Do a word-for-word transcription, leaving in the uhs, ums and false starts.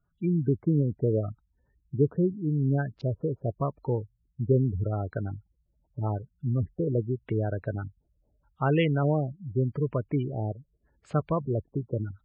ᱤᱧ ᱫᱩᱠᱷᱤᱧ ᱟᱹᱭᱠᱟᱹᱣᱟ ᱡᱚᱠᱷᱮᱡ ᱤᱧ ᱤᱧᱟᱹᱜ ᱪᱟᱥᱚᱜ ᱥᱟᱯᱟᱵ ᱠᱚ ᱡᱚᱢ ᱫᱷᱚᱨᱟ ᱟᱠᱟᱱᱟ ᱟᱨ ᱱᱚᱥᱴᱚᱜ ᱞᱟᱹᱜᱤᱫ ᱛᱮᱭᱟᱨ ᱟᱠᱟᱱᱟ ᱾ ᱟᱞᱮ ᱱᱟᱣᱟ ᱡᱚᱱᱛᱨᱚᱯᱟᱹᱛᱤ ᱟᱨ ᱥᱟᱯᱟᱵ ᱞᱟᱹᱠᱛᱤᱜ ᱠᱟᱱᱟ ᱾